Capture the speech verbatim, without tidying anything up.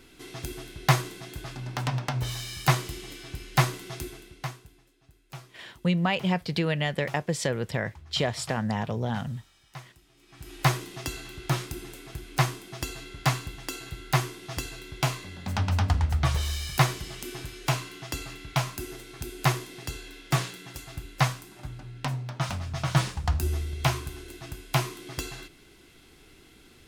We might have to do another episode with her just on that alone.